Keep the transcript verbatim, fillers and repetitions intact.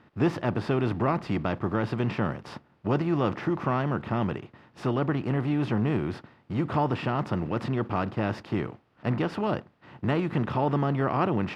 This episode is brought to you by Progressive Insurance. Whether you love true crime or comedy, celebrity interviews or news, you call the shots on what's in your podcast queue. And guess what? Now you can call them on your auto insurance.